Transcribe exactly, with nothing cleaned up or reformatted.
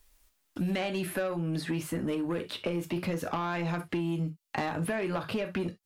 many films recently, which is because I have been uh, very lucky. I've been